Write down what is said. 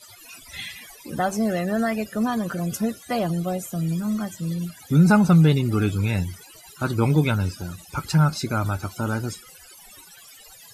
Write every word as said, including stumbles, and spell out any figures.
나중에 외면하게끔 하는 그런 절대 양보할 수 없는 한 가지. 윤상 선배님 노래 중에 아주 명곡이 하나 있어요. 박창학 씨가 아마 작사를 하셨을